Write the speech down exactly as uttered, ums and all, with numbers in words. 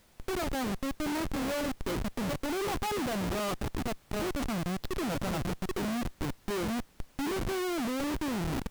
プロが教えてますよって、それの判断が、生徒さんできるのかなって思ってて、それでどういうふうに